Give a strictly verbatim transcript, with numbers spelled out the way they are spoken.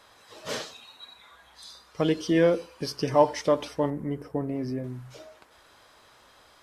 Palikir ist die Hauptstadt von Mikronesien.